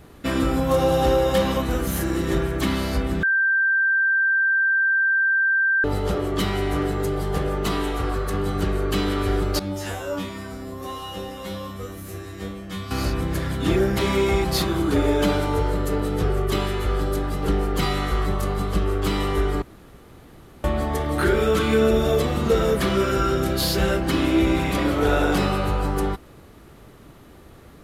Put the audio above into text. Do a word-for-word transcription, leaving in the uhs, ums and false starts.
Set me right.